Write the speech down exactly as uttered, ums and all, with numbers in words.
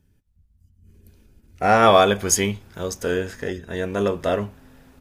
Ah, vale, pues sí, a ustedes, que ahí, ahí anda Lautaro.